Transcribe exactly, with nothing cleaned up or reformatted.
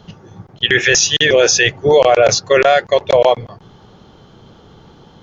qui lui fait suivre ses cours à la Schola Cantorum.